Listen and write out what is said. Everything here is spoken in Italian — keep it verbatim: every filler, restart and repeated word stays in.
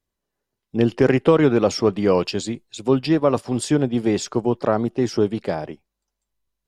Nel territorio della sua diocesi svolgeva la funzione di vescovo tramite i suoi vicari.